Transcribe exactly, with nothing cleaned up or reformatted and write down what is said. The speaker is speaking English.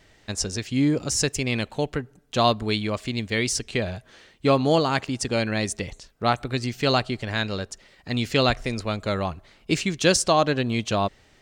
And says, if you are sitting in a corporate job where you are feeling very secure, you're more likely to go and raise debt, right? Because you feel like you can handle it and you feel like things won't go wrong. If you've just started a new job